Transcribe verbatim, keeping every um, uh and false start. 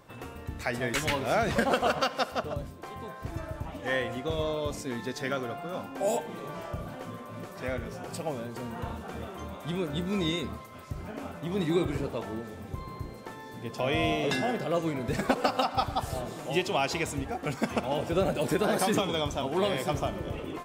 달려 있습니다. 네, 이것을 이제 제가 그렸고요. 어? 제가 그렸어요. 잠깐만요. 이분 이분이 이분이 이걸 그리셨다고. 이게 저희 아, 사람이 달라 보이는데. 아, 이제 좀 아시겠습니까? 어 대단하다. 어, 대단하시네. 감사합니다, 감사합니다. 아, 올라갔어요. 네, 감사합니다.